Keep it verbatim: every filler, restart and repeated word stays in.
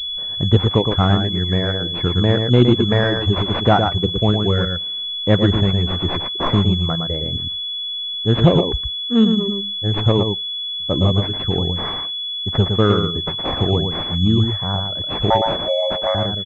a difficult time in your marriage, or mar maybe the marriage has just gotten to the point where everything is just seeming mundane. There's hope. Mm-hmm. There's hope, but love is a choice. It's a verb, it's a choice. You have a choice.